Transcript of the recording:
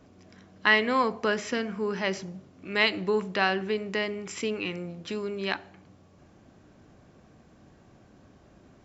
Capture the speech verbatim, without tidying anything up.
I know a person who has met both Davinder Singh and June Yap